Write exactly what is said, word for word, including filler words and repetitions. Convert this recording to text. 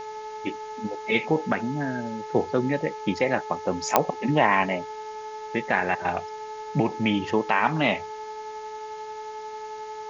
Thì một cái cốt bánh, a, phổ thông nhất ấy, thì sẽ là khoảng tầm sáu quả trứng gà này, với cả là bột mì số tám nè.